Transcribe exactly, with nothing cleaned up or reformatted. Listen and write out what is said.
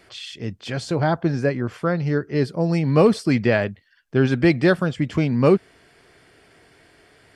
it just so happens that your friend here is only mostly dead. There's a big difference between most